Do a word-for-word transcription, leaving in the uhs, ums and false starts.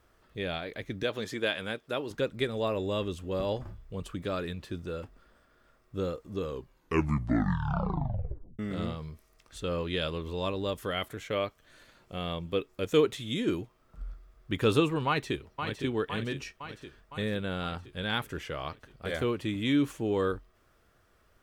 Yeah, I, I could definitely see that, and that, that was got, getting a lot of love as well once we got into the the the everybody. Mm-hmm. Um, so yeah, there was a lot of love for Aftershock, um, but I throw it to you because those were my two. My, my two, two were my Image two, my two, my and uh, and Aftershock. Yeah. I throw it to you for